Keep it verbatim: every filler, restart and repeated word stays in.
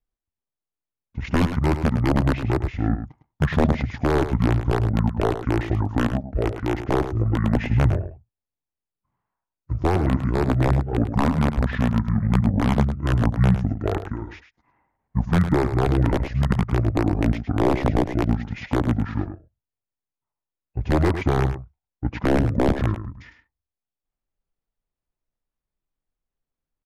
To stay connected and never miss an episode, be sure to subscribe to the Uncommon Leader podcast on your favorite podcast platform that you listen in on. And finally, if you have a moment, I would greatly appreciate if you would leave a rating and review for the podcast. Your feedback not only helps me to become a better host, but also helps others discover the show. Until next time, let's go and grow champions.